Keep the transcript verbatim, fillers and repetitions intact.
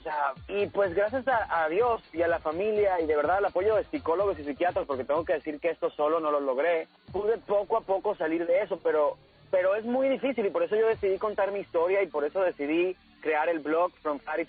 O sea, y pues gracias a, a Dios y a la familia y de verdad al apoyo de psicólogos y psiquiatras, porque tengo que decir que esto solo no lo logré, pude poco a poco salir de eso, pero pero es muy difícil y por eso yo decidí contar mi historia y por eso decidí crear el blog From Fatty